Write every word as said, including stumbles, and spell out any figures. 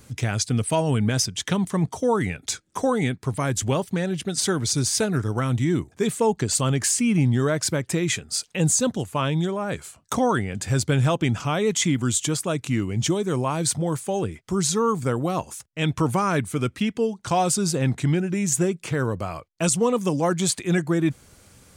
Cast and the following message come from Corient. Corient provides wealth management services centered around you. They focus on exceeding your expectations and simplifying your life. Corient has been helping high achievers just like you enjoy their lives more fully, preserve their wealth, and provide for the people, causes, and communities they care about. As one of the largest integrated